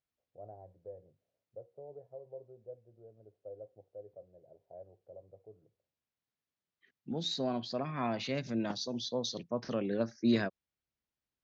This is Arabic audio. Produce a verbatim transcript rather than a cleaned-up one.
وانا عجباني. بس هو بيحاول برضه يجدد ويعمل ستايلات مختلفة من الالحان والكلام ده كله. بص، هو انا بصراحه شايف ان عصام صوص الفتره اللي غاب فيها